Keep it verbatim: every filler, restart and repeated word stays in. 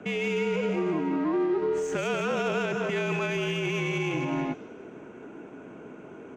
सत्यमयी